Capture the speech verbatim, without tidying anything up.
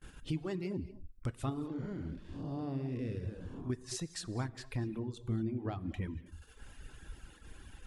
He went in, but found her, oh, yeah, with six wax candles burning round him.